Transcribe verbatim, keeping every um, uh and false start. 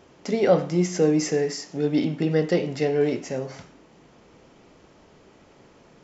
Three of these services will be implemented in January itself